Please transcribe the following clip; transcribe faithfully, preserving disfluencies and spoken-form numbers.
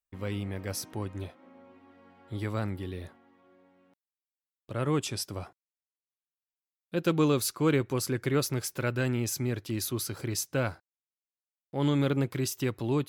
во имя Господне. Евангелие. Пророчество. Это было вскоре после крестных страданий и смерти Иисуса Христа. Он умер на кресте плотью,